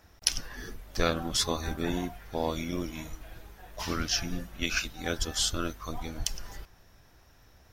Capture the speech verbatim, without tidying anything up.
در مصاحبهای با یوری کورچین یکی دیگر از جاسوسان کاگبه